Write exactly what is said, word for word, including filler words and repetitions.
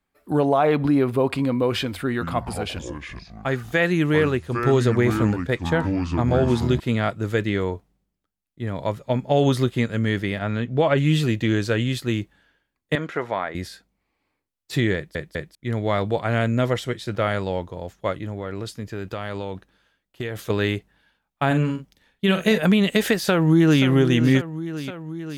reliably evoking emotion through your composition? I very rarely I compose very away rarely from the picture. I'm always looking at the video. You know, of, I'm always looking at the movie, and what I usually do is I usually improvise to it. it, it you know, while what and I never switch the dialogue off. What you know, while listening to the dialogue carefully, and you know, it, I mean, if it's a really, it's a really, really, really, really